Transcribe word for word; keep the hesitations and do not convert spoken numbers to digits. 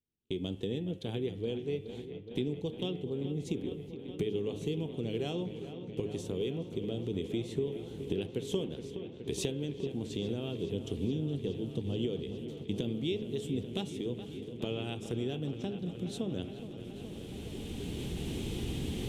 que mantener nuestras áreas verdes tiene un costo alto para el municipio, pero lo hacemos con agrado porque sabemos que va en beneficio de las personas, especialmente, como señalaba, de nuestros niños y adultos mayores. Y también es un espacio para la sanidad mental de las personas.